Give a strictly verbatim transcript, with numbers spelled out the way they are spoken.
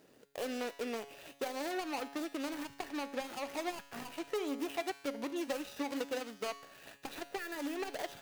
ان ان يعني انا لما قلت لك ان انا هفتح مزرعه او حاجه هحس ان دي حاجه بتربطني زي الشغل كده بالظبط، فحتى انا ليه ما بقاش